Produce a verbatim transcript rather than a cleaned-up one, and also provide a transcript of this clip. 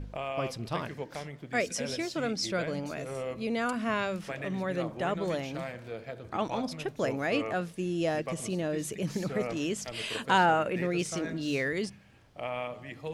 uh, quite some time. Thank you for coming to this All right, so L S C here's what I'm struggling event. with. Uh, you now have a more than doubling, almost tripling, of, right, uh, of the uh, casinos in the Northeast uh, in recent science. years. Uh, we hope